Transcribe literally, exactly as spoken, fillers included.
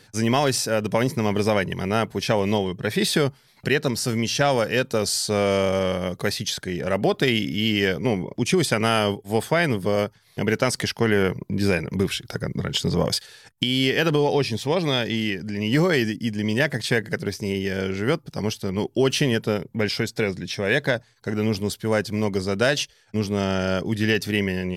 занималась дополнительным образованием. Она получала новую профессию, при этом совмещала это с классической работой. И, ну, училась она в офлайн в британской школе дизайна, бывшей, так она раньше называлась. И это было очень сложно и для нее, и для меня, как человека, который с ней живет, потому что, ну, очень это большой стресс для человека, когда нужно успевать много задач, нужно уделять время